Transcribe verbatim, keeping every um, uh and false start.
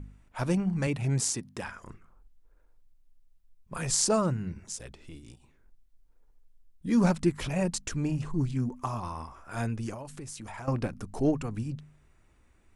Having made him sit down, "My son," said he, "you have declared to me who you are, and the office you held at the court of Egypt.